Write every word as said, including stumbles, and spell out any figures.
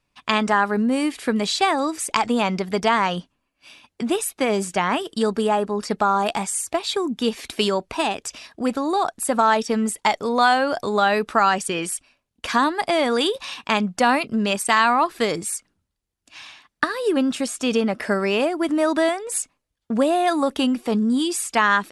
and are removed from the shelves at the end of the day. This Thursday, you'll be able to buy a special gift for your pet with lots of items at low, low prices. Come early and don't miss our offers. Are you interested in a career with Millburns? We're looking for new staff